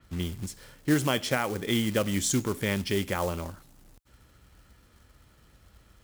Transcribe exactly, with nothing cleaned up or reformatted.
means. Here's my chat with A E W superfan Jake Allenor.